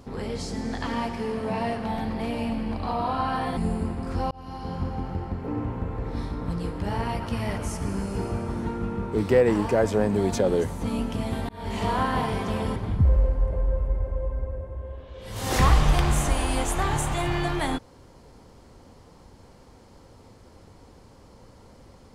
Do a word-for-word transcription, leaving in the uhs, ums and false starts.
Wishing I could write my name on you. Call when you're back at school. We get it, you guys are into each other.